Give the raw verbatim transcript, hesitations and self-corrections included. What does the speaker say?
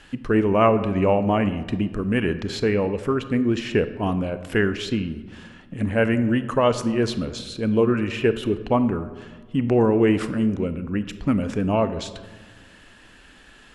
He prayed aloud to the Almighty to be permitted to sail the first English ship on that fair sea, and having recrossed the isthmus and loaded his ships with plunder, he bore away for England and reached Plymouth in August.